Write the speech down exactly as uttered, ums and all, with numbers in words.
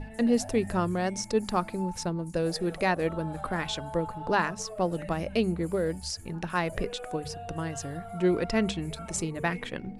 and his three comrades stood talking with some of those who had gathered when the crash of broken glass, followed by angry words in the high-pitched voice of the miser, drew attention to the scene of action.